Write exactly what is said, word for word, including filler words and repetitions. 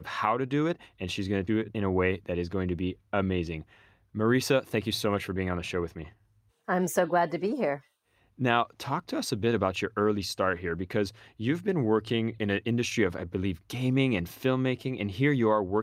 how to do it, and she's going to do it in a way that is going to be amazing. Marisa, thank you so much for being on the show with me. I'm so glad to be here. Now, talk to us a bit about your early start here, because you've been working in an industry of, I believe, gaming and filmmaking, and here you are working